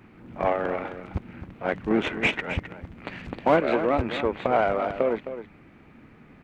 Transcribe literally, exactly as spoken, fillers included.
are uh, like Reuther's strike. Why does it run so far? I thought it